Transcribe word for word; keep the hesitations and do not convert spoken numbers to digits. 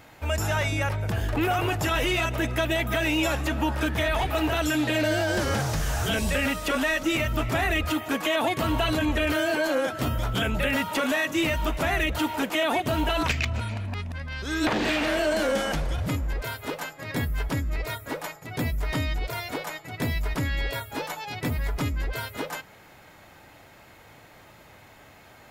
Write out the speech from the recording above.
नम चाहियत कदे गलियां च बुक के हो बंदा लंडन लंडन चो ले जिए तू पैरे चुक के हो बंदा लंडन लंडन चो ले जिए तू पैरे चुक के हो बंदा लंडन।